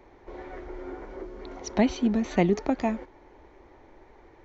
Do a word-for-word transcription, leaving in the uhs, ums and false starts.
спасибо салют пока